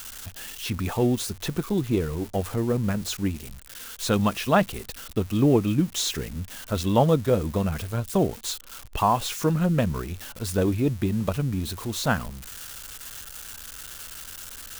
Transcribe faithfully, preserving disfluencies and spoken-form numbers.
she beholds the typical hero of her romance reading, so much like it that Lord Lutestring has long ago gone out of her thoughts, passed from her memory as though he had been but a musical sound.